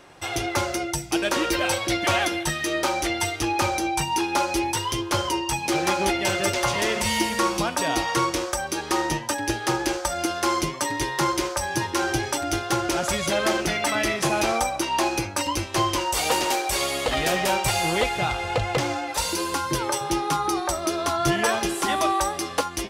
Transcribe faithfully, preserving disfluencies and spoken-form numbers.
Ada Dinda, berikutnya ada Cherry Manda. Kasih salam Neng Maisaro, Yayan W K.